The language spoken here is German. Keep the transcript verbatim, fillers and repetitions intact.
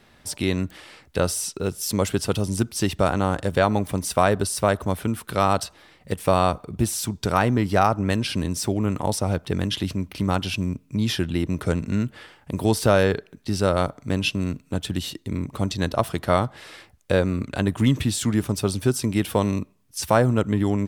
gehen, dass äh, zum Beispiel zweitausendsiebzig bei einer Erwärmung von zwei bis zwei Komma fünf Grad etwa bis zu drei Milliarden Menschen in Zonen außerhalb der menschlichen klimatischen Nische leben könnten. Ein Großteil dieser Menschen natürlich im Kontinent Afrika. Ähm, eine Greenpeace-Studie von zweitausendvierzehn geht von zweihundert Millionen